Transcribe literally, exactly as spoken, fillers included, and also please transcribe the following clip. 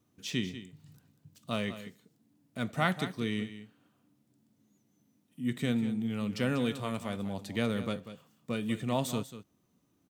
chi. Like, and practically, you can, you know, generally tonify them all together, but but you can also